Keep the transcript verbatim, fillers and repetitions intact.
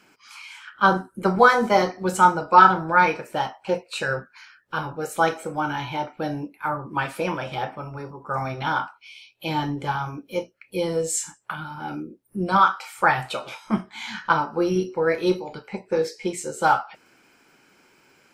Um, the one that was on the bottom right of that picture uh, was like the one I had when, or my family had when we were growing up. And um, it is um, not fragile. uh, we were able to pick those pieces up